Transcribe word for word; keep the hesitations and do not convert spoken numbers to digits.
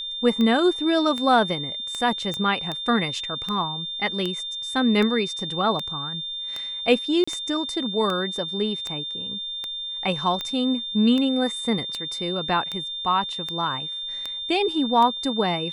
with no thrill of love in it, such as might have furnished her palm, at least some memories to dwell upon, a few stilted words of leave-taking, a halting, meaningless sentence or two about his botch of life. Then he walked away